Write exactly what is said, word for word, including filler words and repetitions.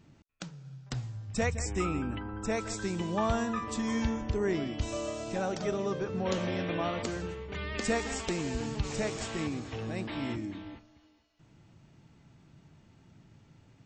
Texting. Texting. One, two, three. Can I get a little bit more of me in the monitor? Texting. Texting. Thank you.